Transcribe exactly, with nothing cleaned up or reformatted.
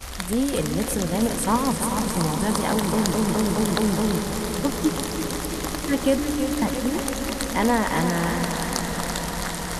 دي اللبس الغامق صعب صعب في المواضيع دي قوي شفتي كده. انا انا